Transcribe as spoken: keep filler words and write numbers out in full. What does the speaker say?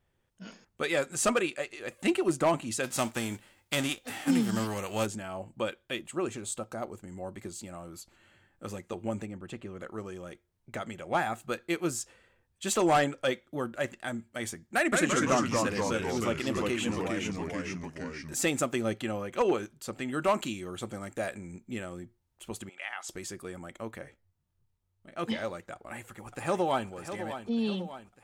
But yeah, somebody, I, I think it was Donkey, said something, and he, I don't even remember what it was now, but it really should have stuck out with me more because, you know, it was, it was like the one thing in particular that really like got me to laugh. But it was just a line like where I, I'm, I said ninety percent sure Donkey said it, but it was like an implication of like saying something like, you know, like, oh, something you're donkey or something like that, and you know, supposed to be an ass basically. I'm like, okay, like, okay, I like that one. I forget what the hell the line was. The hell the line. The hell the line.